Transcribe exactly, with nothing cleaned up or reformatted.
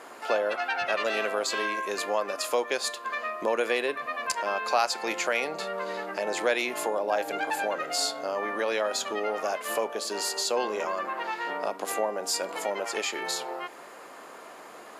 player at Lynn University is one that's focused, motivated, uh, classically trained, and is ready for a life in performance. Uh, we really are a school that focuses solely on uh, performance and performance issues.